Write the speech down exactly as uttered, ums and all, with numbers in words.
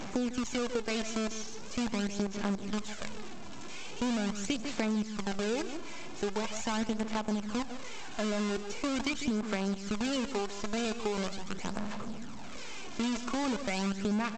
forty silver bases, two bases and a cash frame. Email six frames for the rear, the west side of the tabernacle, along with two additional frames to reinforce the rear corners of the tabernacle. These corner frames will match